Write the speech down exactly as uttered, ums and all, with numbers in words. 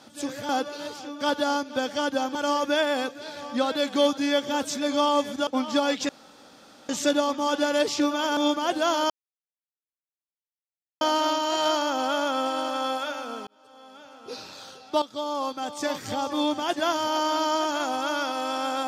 تو خط قدم به قدم رابط یاد گودی قتل گفت اون جایی که صدا مادرش اومدم با قامت خم اومدم